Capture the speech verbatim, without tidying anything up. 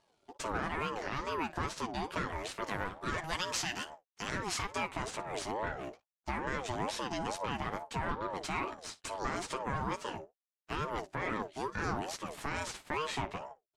To ordering highly requested new colors for their award-winning seating, they always have their customers in mind. Their modular seating is made out of durable materials to last and grow with you. And with Brio, you always get fast, free shipping.